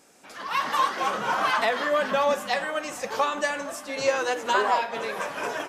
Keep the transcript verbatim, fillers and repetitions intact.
Everyone knows, everyone needs to calm down in the studio. That's not happening.